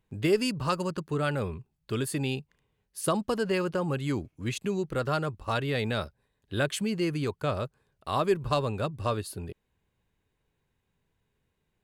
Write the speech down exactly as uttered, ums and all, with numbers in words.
దేవి భాగవత పురాణం తులసిని, సంపద దేవత మరియు విష్ణువు ప్రధాన భార్య అయిన లక్ష్మీదేవి యొక్క ఆవిర్భావంగా భావిస్తుంది.